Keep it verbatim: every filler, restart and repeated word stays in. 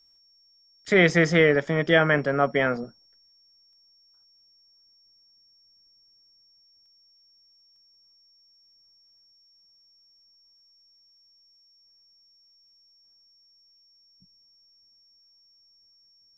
Sí, sí, sí, definitivamente, no pienso.